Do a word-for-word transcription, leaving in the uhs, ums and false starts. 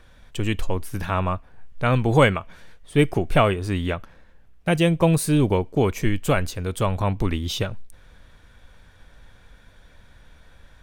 就去投资它吗？当然不会嘛。所以股票也是一样，那间公司如果过去赚钱的状况不理想，